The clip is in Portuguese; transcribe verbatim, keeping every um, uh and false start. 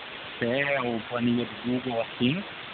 Excel, planilha do Google, assim.